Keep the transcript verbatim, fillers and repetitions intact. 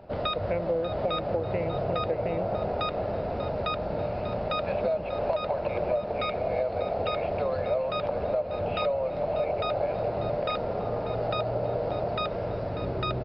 September twenty fourteen, twenty fifteen. Dispatch one fourteen, we have a two-story house with nothing showing behind the fence.